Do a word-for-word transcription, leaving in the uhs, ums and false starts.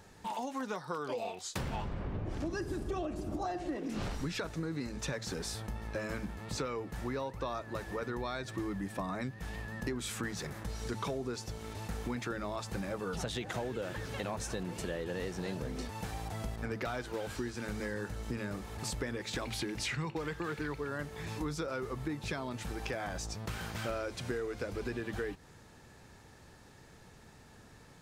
Over the hurdles. Well, this is going splendid. We shot the movie in Texas, and so we all thought, like, weather-wise, we would be fine. It was freezing. The coldest winter in Austin ever. It's actually colder in Austin today than it is in England. And the guys were all freezing in their, you know, spandex jumpsuits or whatever they were wearing. It was a, a big challenge for the cast uh, to bear with that, but they did a great